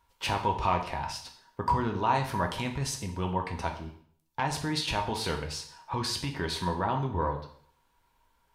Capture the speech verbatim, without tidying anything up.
Chapel Podcast, recorded live from our campus in Wilmore, Kentucky. Asbury's Chapel Service hosts speakers from around the world.